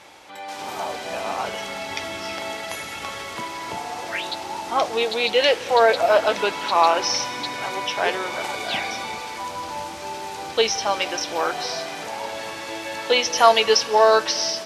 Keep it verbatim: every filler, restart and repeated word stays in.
Oh, we, we did it for a, a good cause. I will try to remember that. Please tell me this works. Please tell me this works.